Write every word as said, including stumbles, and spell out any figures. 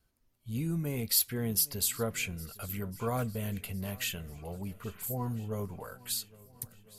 You may experience disruption of your broadband connection while we perform roadworks.